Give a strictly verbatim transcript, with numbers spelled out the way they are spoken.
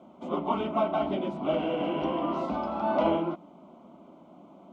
Put it right back in its place. And